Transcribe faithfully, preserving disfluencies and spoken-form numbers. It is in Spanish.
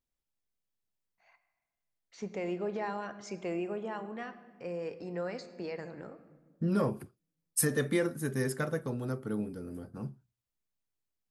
Si te digo ya, si te digo ya una eh, y no es, pierdo, ¿no? No, se te pierde, se te descarta como una pregunta nomás, ¿no?